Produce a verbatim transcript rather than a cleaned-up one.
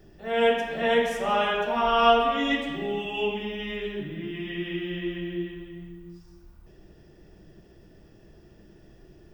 Et exaltavit humilis.